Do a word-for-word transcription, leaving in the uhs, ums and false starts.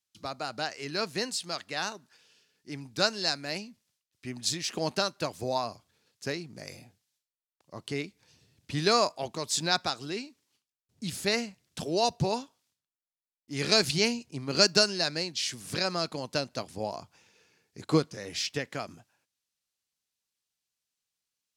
Bah, bah, bah. Et là, Vince me regarde, il me donne la main, puis il me dit, je suis content de te revoir. Tu sais, mais, OK. Puis là, on continue à parler. Il fait trois pas. Il revient, il me redonne la main. Je suis vraiment content de te revoir. Écoute, j'étais comme...